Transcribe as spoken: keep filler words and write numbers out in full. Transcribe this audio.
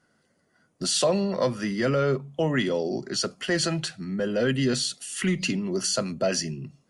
The song of the yellow oriole is a pleasant, melodious fluting with some buzzing.